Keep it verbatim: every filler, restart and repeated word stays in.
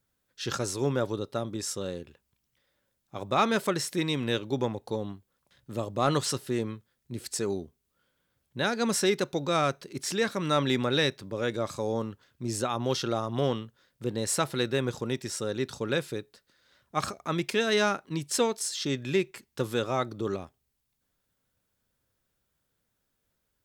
שחזרו מעבודתם בישראל. ארבעה מהפלסטינים נהרגו במקום, וארבעה נוספים נפצעו. נהג המשאית הפוגעת הצליח אמנם להימלט ברגע האחרון מזעמו של ההמון, ונאסף על ידי מכונית ישראלית חולפת, אך המקרה היה ניצוץ שהדליק תבערה גדולה.